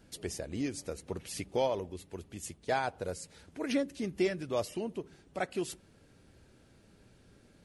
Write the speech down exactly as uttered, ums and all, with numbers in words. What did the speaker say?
especialistas, por psicólogos, por psiquiatras, por gente que entende do assunto, para que os